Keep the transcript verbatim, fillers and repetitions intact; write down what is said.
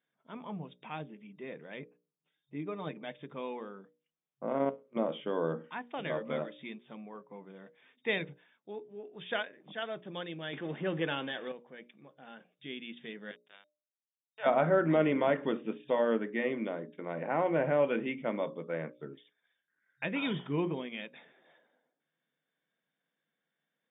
I'm almost positive he did, right? Did he go to like Mexico or? Uh, not sure. I thought I remember that. seeing some work over there. Stan, we'll, we'll, we'll shout shout out to Money Mike. He'll get on that real quick. Uh, J D's favorite. Yeah, I heard Money Mike was the star of the game night tonight. How in the hell did he come up with answers? I think he was Googling it.